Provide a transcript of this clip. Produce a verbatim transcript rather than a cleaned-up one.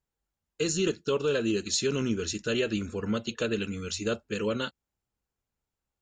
Es director de la Dirección Universitaria de Informática de la Universidad Peruana.